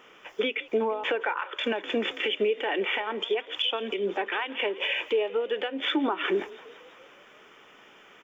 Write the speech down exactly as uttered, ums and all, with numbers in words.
liegt nur ca. achthundertfünfzig Meter entfernt, jetzt schon in Bergrheinfeld. Der würde dann zumachen.